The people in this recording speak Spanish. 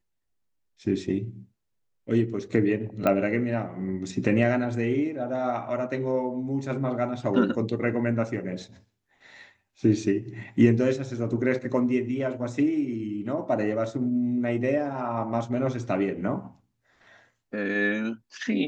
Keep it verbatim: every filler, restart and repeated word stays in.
Sí, sí. Oye, pues qué bien. La verdad que mira, mm, si tenía ganas de ir, ahora, ahora tengo muchas más ganas aún con tus recomendaciones. Sí, sí. Y entonces es eso, ¿tú crees que con diez días o así, ¿no? Para llevarse una idea, más o menos está bien, ¿no? Eh, sí,